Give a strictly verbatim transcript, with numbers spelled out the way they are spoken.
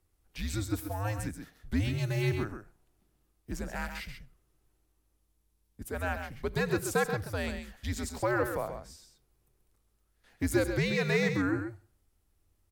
Jesus defines it. Being a neighbor is an action. It's an action. But then the second thing Jesus clarifies is that being a neighbor